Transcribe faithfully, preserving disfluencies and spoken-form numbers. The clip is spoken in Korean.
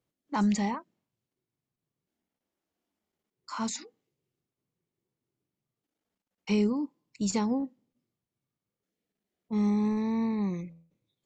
남자야? 가수? 배우? 이장우? 음,